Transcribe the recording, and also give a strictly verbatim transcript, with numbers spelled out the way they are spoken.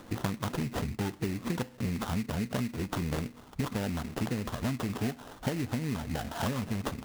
呢份特區情報被菲律賓產黨軍隊佔領，一個民主嘅台灣政府可以喺危人海外嘅情